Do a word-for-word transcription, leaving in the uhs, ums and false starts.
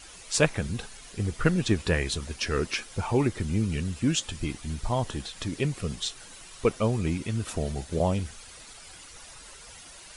Second, in the primitive days of the Church, the Holy Communion used to be imparted to infants, but only in the form of wine.